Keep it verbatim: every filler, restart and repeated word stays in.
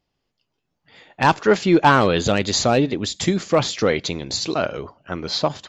After a few hours I decided it was too frustrating and slow, and the software